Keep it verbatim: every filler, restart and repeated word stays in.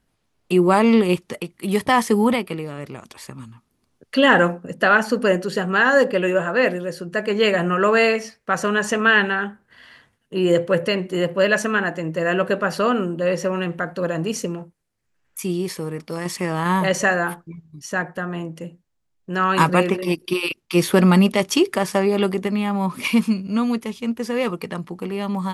Igual est- yo estaba segura de que lo iba a ver la otra semana. Claro, estaba súper entusiasmada de que lo ibas a ver y resulta que llegas, no lo ves, pasa una semana y después, te, y después de la semana te enteras lo que pasó, debe ser un impacto grandísimo Sí, sobre todo a esa a edad. esa edad. Exactamente. No, Aparte increíble. que, que, que su hermanita chica sabía lo que teníamos, que no mucha gente sabía porque tampoco le íbamos a,